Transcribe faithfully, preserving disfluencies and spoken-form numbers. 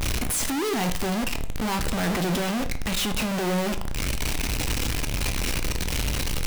It's fine, I think, laughed Margaret again, as she turned away.